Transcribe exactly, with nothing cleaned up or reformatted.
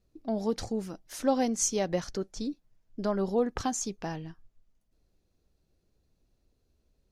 On retrouve Florencia Bertotti dans le rôle principal.